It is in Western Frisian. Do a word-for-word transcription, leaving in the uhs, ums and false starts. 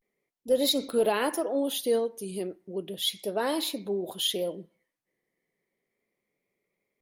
Der is in kurator oansteld dy't him oer de sitewaasje bûge sil.